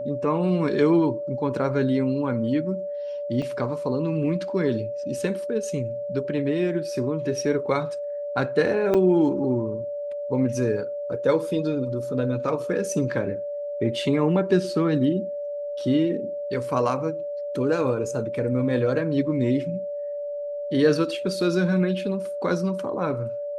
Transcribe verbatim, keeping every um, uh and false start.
Então eu encontrava ali um amigo e ficava falando muito com ele. E sempre foi assim, do primeiro, segundo, terceiro, quarto, até o, o- vamos dizer, até o fim do, do fundamental foi assim, cara. Eu tinha uma pessoa ali que eu falava toda hora, sabe? Que era o meu melhor amigo mesmo. E as outras pessoas eu realmente não, quase não falava.